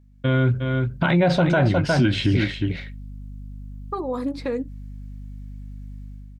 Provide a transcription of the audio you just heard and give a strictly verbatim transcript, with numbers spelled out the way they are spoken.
呃呃，它应该算在你们市区。不完全